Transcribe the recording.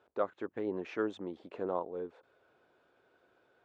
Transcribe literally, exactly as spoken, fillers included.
Doctor Payne assures me he cannot live.